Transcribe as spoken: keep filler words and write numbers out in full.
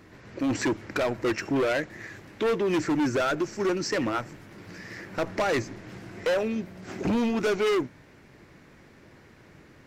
com o seu carro particular, todo uniformizado, furando o semáforo. Rapaz, é um rumo da vergonha.